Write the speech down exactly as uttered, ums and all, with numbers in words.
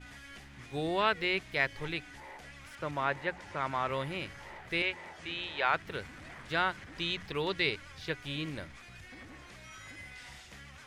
गोवा दे Catholic समाजक समारोहें ते तीयात्र जां तीत्रो दे शकीन न।